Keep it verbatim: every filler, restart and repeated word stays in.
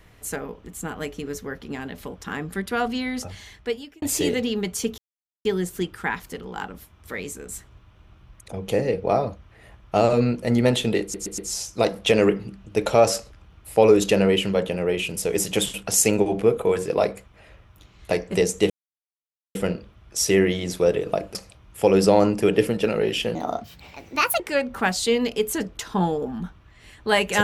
So it's not like he was working on it full time for twelve years, but you can see. see that he meticulously crafted a lot of phrases. Okay, wow. Um, and you mentioned it's it's, it's like gener the curse follows generation by generation. So is it just a single book, or is it like like there's diff different series where it like follows on to a different generation? That's a good question. It's a tome. Like